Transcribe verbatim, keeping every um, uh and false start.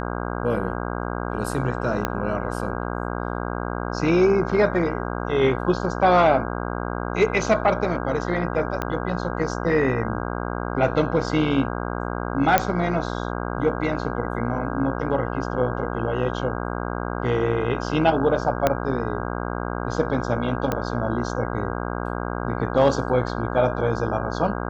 Bueno, pero siempre está ahí como la razón. Sí, fíjate, eh, justo estaba, e- esa parte me parece bien interesante. Yo pienso que este Platón, pues sí, más o menos, yo pienso, porque no, no tengo registro de otro que lo haya hecho, que sí inaugura esa parte de ese pensamiento racionalista que, de que todo se puede explicar a través de la razón.